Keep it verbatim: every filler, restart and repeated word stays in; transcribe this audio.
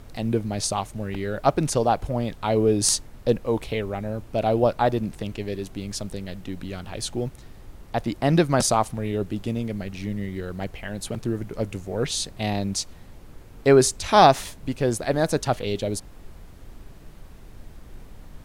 end of my sophomore year. Up until that point, I was an okay runner, but I, wa- I didn't think of it as being something I'd do beyond high school. At the end of my sophomore year, beginning of my junior year, my parents went through a, a divorce, and it was tough because, I mean, that's a tough age. I was